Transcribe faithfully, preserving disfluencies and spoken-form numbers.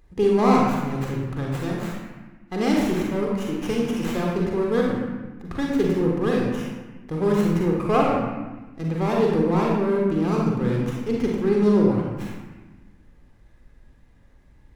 Be lost, answered the princess, and as she spoke, she changed herself into a river, the prince into a bridge, the horse into a crow, and divided the wide road beyond the bridge into three little ones.